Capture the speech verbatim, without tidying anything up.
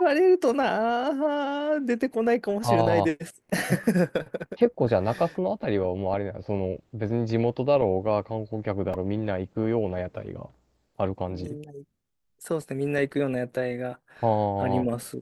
言われるとな、出てこないかもしれないああ、です。結構じゃあ中洲のあたりはもうあれだよ、その別に地元だろうが観光客だろうみんな行くような屋台がある感じ。みんな、そうですね、みんな行くような屋台がありあます。